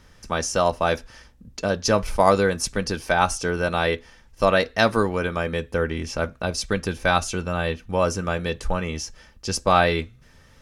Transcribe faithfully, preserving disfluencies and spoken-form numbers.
myself. I've uh, jumped farther and sprinted faster than I thought I ever would in my mid thirties. I've, I've sprinted faster than I was in my mid twenties just by